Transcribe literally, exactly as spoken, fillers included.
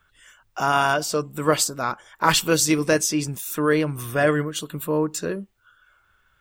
Uh, so the rest of that, Ash versus. Evil Dead Season three, I'm very much looking forward to.